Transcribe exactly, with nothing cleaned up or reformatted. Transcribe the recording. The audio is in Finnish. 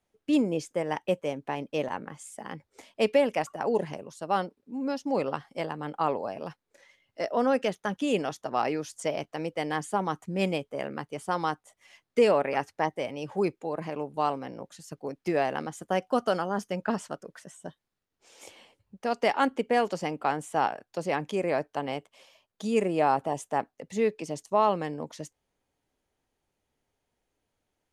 pinnistellä eteenpäin elämässään. Ei pelkästään urheilussa, vaan myös muilla elämän alueilla. On oikeastaan kiinnostavaa just se, että miten nämä samat menetelmät ja samat teoriat pätee niin huippu-urheilun valmennuksessa kuin työelämässä tai kotona lasten kasvatuksessa. Te olette Antti Peltosen kanssa tosiaan kirjoittaneet kirjaa tästä psyykkisestä valmennuksesta.